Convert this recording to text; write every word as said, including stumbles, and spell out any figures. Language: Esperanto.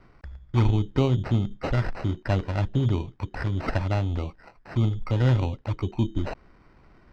Fruto ĝi kreskis kaj rapide ekselis Fernando, kun kolero ekokupis.